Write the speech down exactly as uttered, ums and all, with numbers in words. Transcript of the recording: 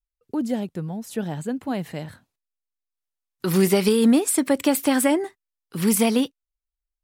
ou directement sur erzen point f r. Vous avez aimé ce podcast Erzen ? Vous allez